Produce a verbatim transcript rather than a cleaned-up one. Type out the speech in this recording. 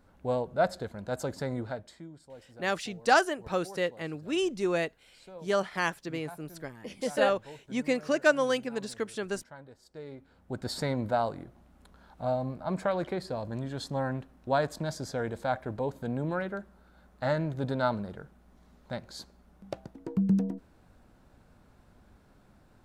Well, that's different. That's like saying you had two slices. Now, if she doesn't post it and we do it, you'll have to be subscribed. So you can click on the link in the description of this. Trying to stay with the same value. Um, I'm Charlie Kasov, and you just learned why it's necessary to factor both the numerator and the denominator. Thanks.